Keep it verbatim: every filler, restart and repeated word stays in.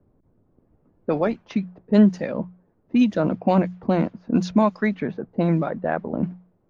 The white-cheeked pintail feeds on aquatic plants and small creatures obtained by dabbling.